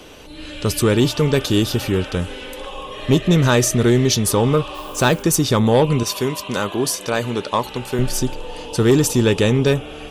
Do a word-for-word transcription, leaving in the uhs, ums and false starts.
das zur Errichtung der Kirche führte. Mitten im heißen römischen Sommer zeigte sich am Morgen des fünften August dreihundertachtundfünfzig, so will es die Legende,